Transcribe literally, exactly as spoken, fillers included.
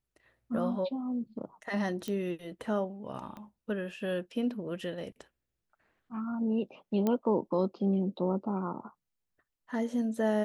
然啊，后这样子看看剧、跳舞啊，或者是拼图之类的。啊，你你的狗狗今年多大了？它现在